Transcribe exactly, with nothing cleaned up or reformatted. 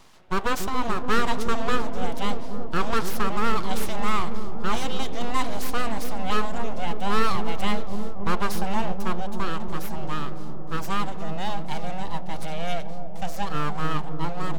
وبصمة بارك الله diyecek. Allah sana, eşine hayırlı günler ihsan etsin yavrum diye dua edecek. Babasının tabutu arkasında pazar günü elini öpeceği kızı ağlar. Onlar